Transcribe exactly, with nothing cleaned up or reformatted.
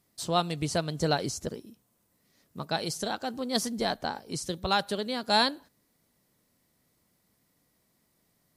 suami bisa mencela istri, maka istri akan punya senjata. Istri pelacur ini akan